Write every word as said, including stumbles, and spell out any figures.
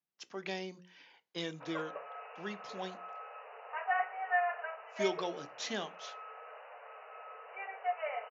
per game, and their three-point field goal attempts